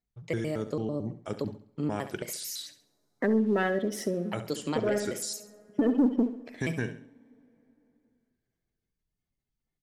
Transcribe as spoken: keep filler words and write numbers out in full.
De a tu, a tus madres. A mis madres, sí. A tus madres.